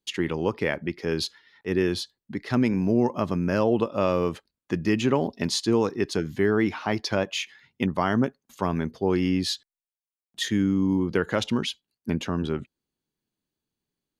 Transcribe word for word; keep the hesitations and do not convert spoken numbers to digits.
industry to look at, because it is becoming more of a meld of the digital, and still it's a very high touch environment from employees to their customers in terms of